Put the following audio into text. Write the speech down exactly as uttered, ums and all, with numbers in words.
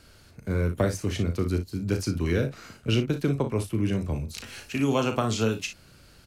państwo się na to decyduje, żeby tym po prostu ludziom pomóc. Czyli uważa pan, że